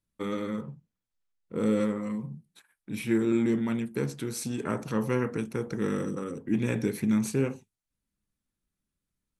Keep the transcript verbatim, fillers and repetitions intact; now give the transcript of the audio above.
euh, euh, je le manifeste aussi à travers peut-être euh, une aide financière.